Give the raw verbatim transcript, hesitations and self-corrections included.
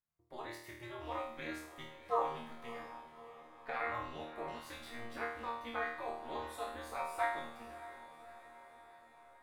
ପରିସ୍ଥିତିର ମୋର ବେଶ୍ ତିକ୍ତ ଅନୁଭୂତି ହେଲା, କାରଣ ମୁଁ କୌଣସି ଝିଞ୍ଝଟ ନଥିବା ଏକ ହୋମ୍ ସର୍ଭିସ୍ ଆଶା କରୁଥିଲି।